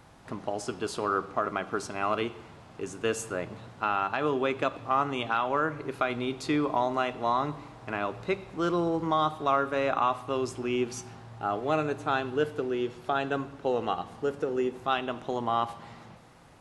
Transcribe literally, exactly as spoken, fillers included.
compulsive disorder part of my personality is this thing. Uh, I will wake up on the hour if I need to all night long, and I'll pick little moth larvae off those leaves uh, one at a time, lift a leaf, find them, pull them off. Lift a leaf, find them, pull them off.